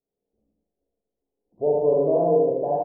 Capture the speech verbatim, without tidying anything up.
può formare metà